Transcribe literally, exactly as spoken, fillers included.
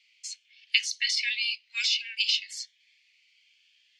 especially washing dishes.